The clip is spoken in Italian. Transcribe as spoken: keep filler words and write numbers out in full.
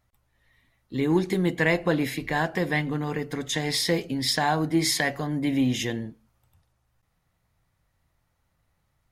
Le ultime tre qualificate vengono retrocesse in Saudi Second Division.